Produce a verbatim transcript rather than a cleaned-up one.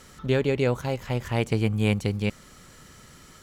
เดี๋ยวเดี๋ยวเดี๋ยวใครใครใครใจเย็นๆใจเย็น